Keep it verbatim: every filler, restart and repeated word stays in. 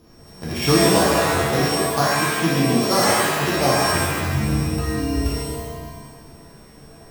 And to show you how that plastic tubing inside the box.